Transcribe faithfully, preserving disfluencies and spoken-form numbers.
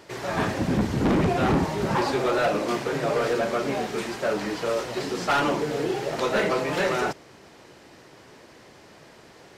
विश्व बजारहरूमा पनि अब यसलाई कति विस्तार हुनेछ त्यस्तो सानो बजार कतिमा